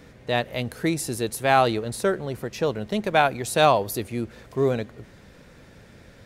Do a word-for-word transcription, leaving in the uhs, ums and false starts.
that increases its value, and certainly for children. Think about yourselves if you grew in a